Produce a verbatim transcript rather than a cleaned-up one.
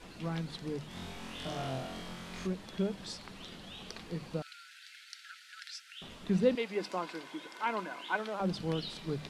rhymes with uh, Trent Cooks. If because uh, they may be a sponsor in the future. I don't know. I don't know how this works with